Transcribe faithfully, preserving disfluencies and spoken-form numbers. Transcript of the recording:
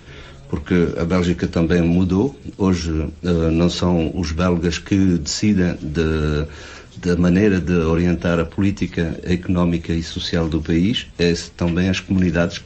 porque a Bélgica também mudou. Hoje uh, não são os belgas que decidem de, da maneira de orientar a política económica e social do país, é também as comunidades